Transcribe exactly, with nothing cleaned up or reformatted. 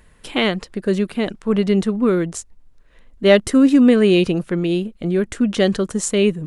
Can't, because you can't put it into words. They are too humiliating for me, and you're too gentle to say them.